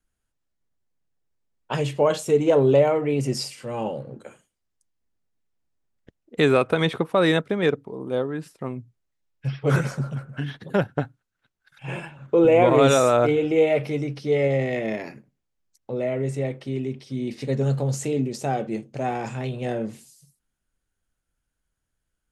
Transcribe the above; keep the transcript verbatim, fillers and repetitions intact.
A resposta seria Larry is Strong. Exatamente o que eu falei na primeira, pô. Larry Strong. O Bora Larrys, lá. ele é aquele que é. O Larrys é aquele que fica dando conselhos, sabe? Pra rainha